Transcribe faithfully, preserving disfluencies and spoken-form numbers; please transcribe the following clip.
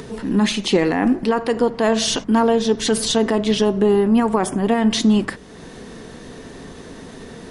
nosicielem. Dlatego też należy przestrzegać, żeby miał własny ręcznik.